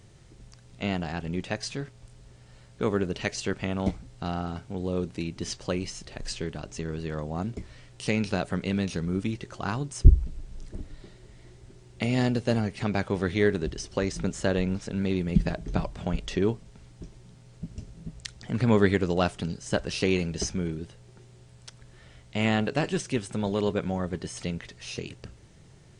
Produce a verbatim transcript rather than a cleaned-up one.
and I add a new texture. Go over to the texture panel, uh, we'll load the displace texture dot zero zero one, change that from image or movie to clouds, and then I come back over here to the displacement settings and maybe make that about zero point two, and come over here to the left and set the shading to smooth, and that just gives them a little bit more of a distinct shape.